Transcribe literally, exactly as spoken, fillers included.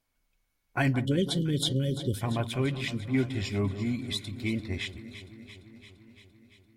Ein bedeutsamer Zweig der pharmazeutischen Biotechnologie ist die Gentechnik.